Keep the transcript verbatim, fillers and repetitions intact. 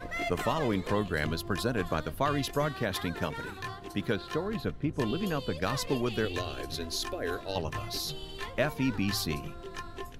The following program is presented by the Far East Broadcasting Company because stories of people living out the gospel with their lives inspire all of us. F E B C.